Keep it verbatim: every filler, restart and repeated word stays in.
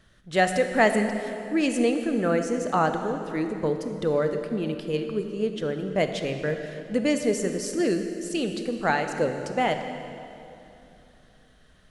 Just at present, reasoning from noises audible through the bolted door that communicated with the adjoining bedchamber, the business of the sleuth seemed to comprise going to bed.